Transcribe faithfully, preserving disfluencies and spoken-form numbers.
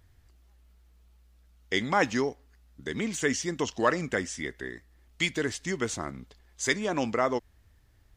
En mayo de mil seiscientos cuarenta y siete, Peter Stuyvesant sería nombrado